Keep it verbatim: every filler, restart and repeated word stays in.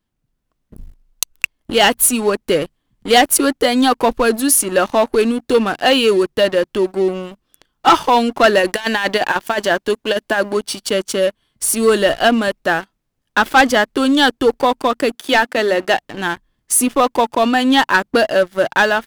Leatiwote. Leatiwote nye kɔƒedu si le Xɔxɔe nuto me eye wòte ɖe Togo ŋu. Exɔ ŋkɔ le Ghana ɖe Afadzato kple tagbo tsitsetse siwo le eme ta. Afadzato nye to kɔkɔ kekeake le Ghana si ƒe kɔkɔme nye akpe eve alafa